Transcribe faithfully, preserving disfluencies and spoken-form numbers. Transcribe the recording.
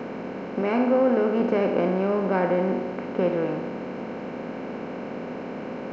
Mango, Logitech and Neo Garden Catering.